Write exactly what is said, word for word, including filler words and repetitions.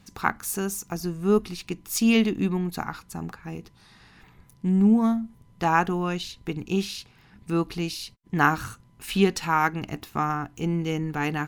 Praxis, also wirklich gezielte Übungen zur Achtsamkeit. Nur dadurch bin ich wirklich nach vier Tagen etwa in den Weihnachts